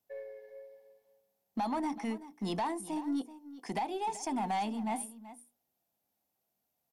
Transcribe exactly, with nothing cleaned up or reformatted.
まもなくにばん線に下り列車が参ります。